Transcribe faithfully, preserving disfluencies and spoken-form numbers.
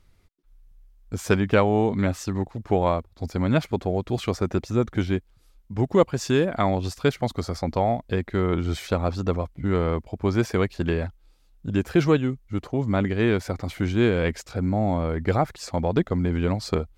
Salut Caro, merci beaucoup pour, euh, pour ton témoignage, pour ton retour sur cet épisode que j'ai beaucoup apprécié à enregistrer. Je pense que ça s'entend et que je suis ravi d'avoir pu euh, proposer. C'est vrai qu'il est, il est très joyeux, je trouve, malgré euh, certains sujets euh, extrêmement euh, graves qui sont abordés, comme les violences euh,